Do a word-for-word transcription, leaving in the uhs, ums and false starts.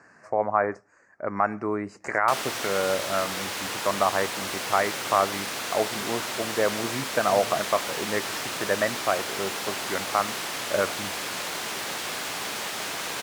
Form halt äh, man durch grafische ähm, Besonderheiten und Details quasi auf den Ursprung der Musik dann auch einfach in der Geschichte der Menschheit äh, zurückführen kann. Äh,